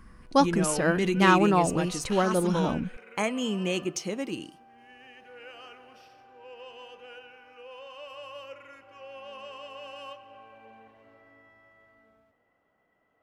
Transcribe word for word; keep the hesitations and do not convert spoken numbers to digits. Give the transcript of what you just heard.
Welcome, you know, sir, now and always to our little home. Any negativity.